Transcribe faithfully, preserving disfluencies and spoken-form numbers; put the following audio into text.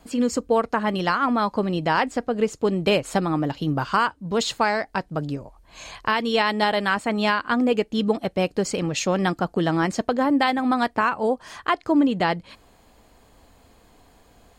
Sinusuportahan nila ang mga komunidad sa pagresponde sa mga malaking baha, bushfire at bagyo. Aniya, naranasan niya ang negatibong epekto sa emosyon ng kakulangan sa paghahanda ng mga tao at komunidad